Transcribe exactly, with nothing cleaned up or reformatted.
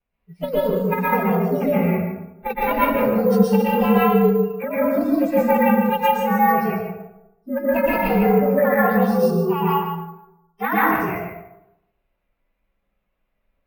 Doctor!